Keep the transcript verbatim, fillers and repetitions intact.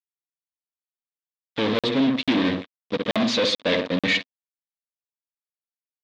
Her husband Peter, the prime suspect, vanished.